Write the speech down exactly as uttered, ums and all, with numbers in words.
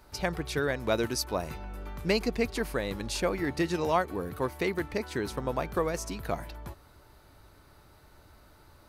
temperature, and weather display. Make a picture frame and show your digital artwork or favorite pictures from a micro S D card.